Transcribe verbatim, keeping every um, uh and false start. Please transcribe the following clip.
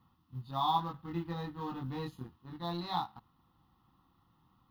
ஜாபை பிடிக்கிறதுக்கு ஒரு பேஸ் இருக்கா இல்லையா?